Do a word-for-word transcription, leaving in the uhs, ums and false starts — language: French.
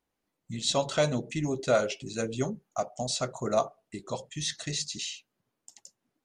Il s'entraîne au pilotage des avions à Pensacola et Corpus Christi.